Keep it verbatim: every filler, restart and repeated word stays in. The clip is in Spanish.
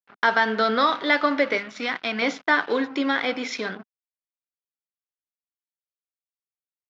abandonó la competencia en esta última edición.